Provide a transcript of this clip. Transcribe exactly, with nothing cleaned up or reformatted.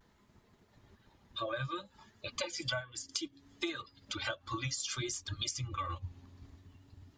However, a taxi driver's tip failed to help police trace the missing girl.